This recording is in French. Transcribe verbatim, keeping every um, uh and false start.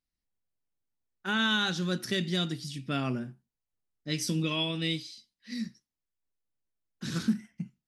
Ah, je vois très bien de qui tu parles. Avec son grand nez.